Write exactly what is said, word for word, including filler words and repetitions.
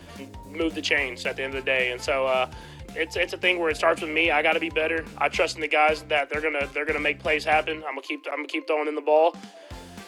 move the chains at the end of the day. And so uh, it's it's a thing where it starts with me. I got to be better. I trust in the guys that they're gonna they're gonna make plays happen. I'm gonna keep I'm gonna keep throwing in the ball.